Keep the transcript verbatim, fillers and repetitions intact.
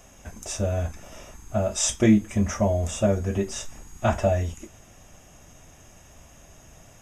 its uh, uh, speed control so that it's at a